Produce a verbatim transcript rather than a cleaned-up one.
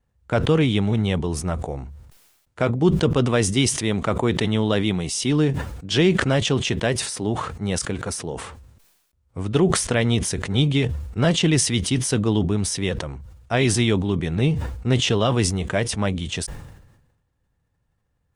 который ему не был знаком. Как будто под воздействием какой-то неуловимой силы, Джейк начал читать вслух несколько слов. Вдруг страницы книги начали светиться голубым светом, а из ее глубины начала возникать магическая